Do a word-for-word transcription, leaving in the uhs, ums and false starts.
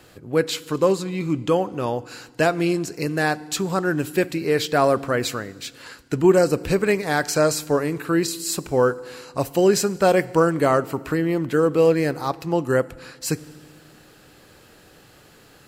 which for those of you who don't know, that means in that two hundred fifty-ish dollar price range. The boot has a pivoting axis for increased support, a fully synthetic burn guard for premium durability and optimal grip,